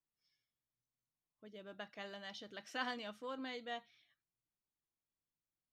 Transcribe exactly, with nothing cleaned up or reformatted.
hogy ebbe be kellene esetleg szállni a Forma egybe.